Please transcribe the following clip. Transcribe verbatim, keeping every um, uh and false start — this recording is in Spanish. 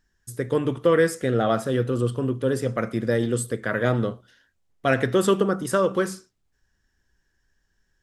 este, conductores, que en la base hay otros dos conductores y a partir de ahí los esté cargando, para que todo sea automatizado, pues.